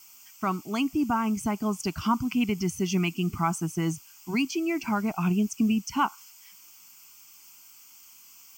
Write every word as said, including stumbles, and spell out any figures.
From lengthy buying cycles to complicated decision-making processes, reaching your target audience can be tough.